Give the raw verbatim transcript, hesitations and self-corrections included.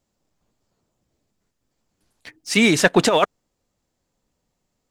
Sí, se ha escuchado